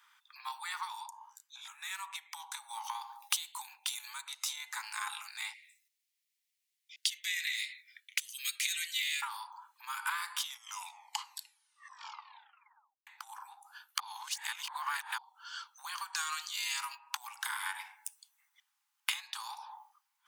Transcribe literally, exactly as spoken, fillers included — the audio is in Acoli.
ma weko luneno gipoke woko ki kom gin ma gitye ka ngalone. Ki bene tuko ma kelo nyero ma a ki nok. Buru po nyali waka weko dano nyero pol kare. Ento